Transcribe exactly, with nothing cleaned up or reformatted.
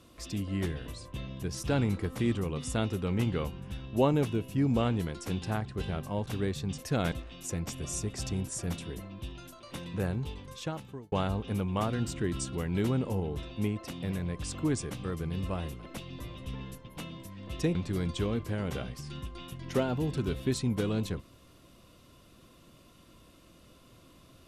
sixty years. The stunning Cathedral of Santo Domingo, one of the few monuments intact without alterations done since the sixteenth century. Then, shop for a while in the modern streets where new and old meet in an exquisite urban environment. Take them to enjoy paradise. Travel to the fishing village of